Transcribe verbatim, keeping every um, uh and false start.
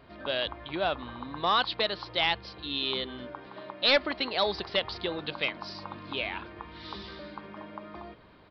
but you have much better stats in everything else except skill and defense. Yeah.